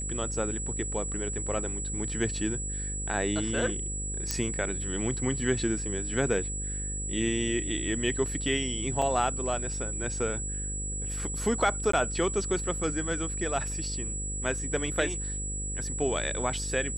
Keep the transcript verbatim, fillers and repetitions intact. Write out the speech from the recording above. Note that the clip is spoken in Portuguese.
hipnotizado ali, porque, pô, a primeira temporada é muito, muito divertida. Aí... Ah, sério? Sim, cara, muito, muito divertida assim mesmo, de verdade. E, e, e meio que eu fiquei enrolado lá nessa... nessa... Fui capturado, tinha outras coisas pra fazer, mas eu fiquei lá assistindo. Mas assim, também faz... Sim. Assim, pô, eu acho série